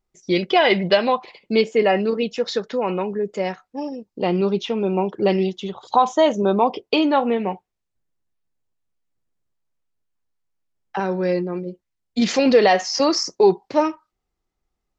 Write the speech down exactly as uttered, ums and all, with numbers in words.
Ce qui est le cas, évidemment. Mais c'est la nourriture, surtout en Angleterre. Mm. La nourriture me manque, la nourriture française me manque énormément. Ah ouais, non mais. Ils font de la sauce au pain.